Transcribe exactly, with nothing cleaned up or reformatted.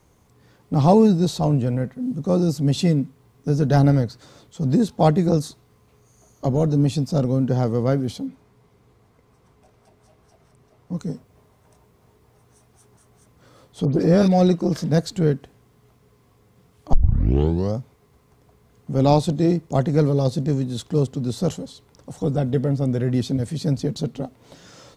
Now how is this sound generated? Because this machine there is a dynamics. So these particles about the machines are going to have a vibration. Okay. So the air molecules next to it are velocity, particle velocity which is close to the surface. Of course that depends on the radiation efficiency, et cetera.